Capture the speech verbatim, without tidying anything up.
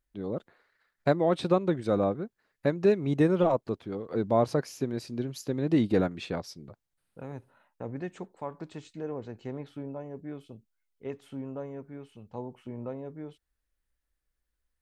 diyorlar. Hem o açıdan da güzel abi. Hem de mideni rahatlatıyor. E, bağırsak sistemine, sindirim sistemine de iyi gelen bir şey aslında. Evet. Ya bir de çok farklı çeşitleri var. İşte kemik suyundan yapıyorsun. Et suyundan yapıyorsun. Tavuk suyundan yapıyorsun.